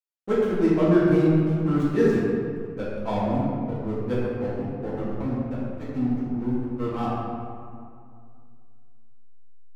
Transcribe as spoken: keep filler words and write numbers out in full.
Which of the undergained teachers is it? Said Tommy, but with difficulty, for her concept sticking to the roof of her mouth.